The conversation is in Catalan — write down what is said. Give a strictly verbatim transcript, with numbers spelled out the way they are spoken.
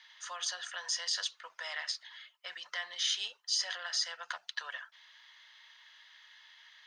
forces franceses properes, evitant així ser la seva captura.